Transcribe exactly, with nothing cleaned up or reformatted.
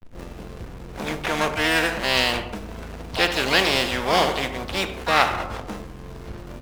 You come up here and catch as many as you want. You can keep five.